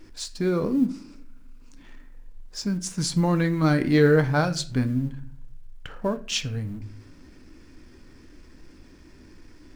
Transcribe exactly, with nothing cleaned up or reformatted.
Still, since this morning my ear has been torturing.